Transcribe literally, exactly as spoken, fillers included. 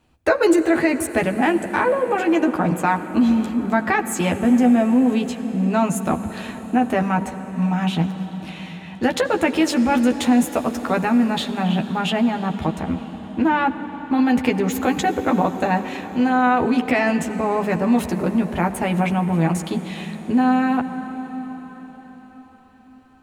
To będzie trochę eksperyment, ale może nie do końca. W wakacje będziemy mówić non-stop na temat marzeń. Dlaczego tak jest, że bardzo często odkładamy nasze marzenia na potem? Na moment, kiedy już skończymy robotę, na weekend, bo wiadomo, w tygodniu praca i ważne obowiązki, na